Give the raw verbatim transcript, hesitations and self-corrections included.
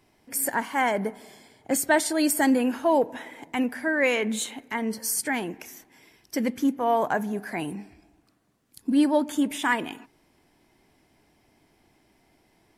ahead, especially sending hope and courage and strength to the people of Ukraine. We will keep shining.